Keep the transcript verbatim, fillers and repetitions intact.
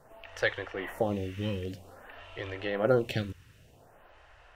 technically final world in the game. I don't count